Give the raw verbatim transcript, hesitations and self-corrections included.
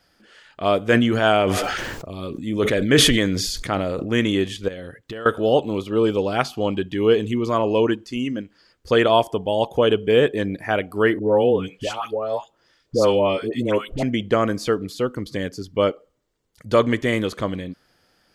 Uh, then you have, uh, you look at Michigan's kind of lineage there. Derek Walton was really the last one to do it, and he was on a loaded team and played off the ball quite a bit and had a great role and shot well. So, uh, you know, it can be done in certain circumstances, but Doug McDaniel's coming in.